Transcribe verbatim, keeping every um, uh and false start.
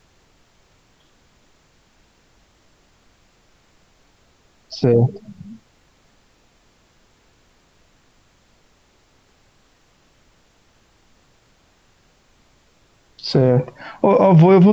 Certo. Certo. Ó, ó, vou, eu vou